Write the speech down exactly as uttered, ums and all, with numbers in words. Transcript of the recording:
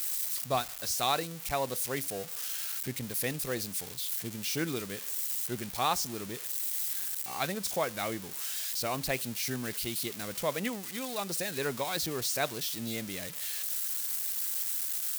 But a starting caliber three four who can defend threes and fours, who can shoot a little bit, who can pass a little bit, I think it's quite valuable. So I'm taking Chuma Okeke at number twelve. And you'll, you'll understand there are guys who are established in the N B A